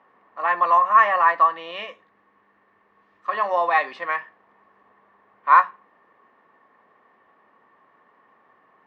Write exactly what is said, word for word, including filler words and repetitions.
อะไรมาร้องไห้อะไรตอนนี้เขายังวอลแวร์อยู่ใช่ไหมฮะ